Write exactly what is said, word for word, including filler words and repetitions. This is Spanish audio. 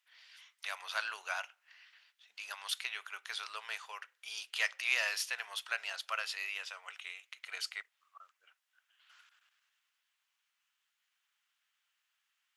digamos, al lugar. Digamos que yo creo que eso es lo mejor. ¿Y qué actividades tenemos planeadas para ese día, Samuel? ¿Qué, qué crees que...